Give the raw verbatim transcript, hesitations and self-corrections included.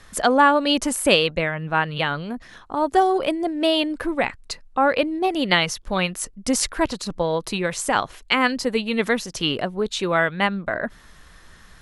Allow me to say, Baron von Young, although in the main correct, are in many nice points discreditable to yourself and to the university of which you are a member.